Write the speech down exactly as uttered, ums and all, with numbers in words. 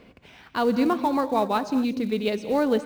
I would do my homework while watching YouTube videos or listening